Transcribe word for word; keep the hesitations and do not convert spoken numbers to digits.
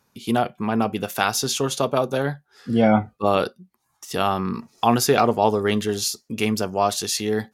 he not might not be the fastest shortstop out there. Yeah. But um, honestly, out of all the Rangers games I've watched this year,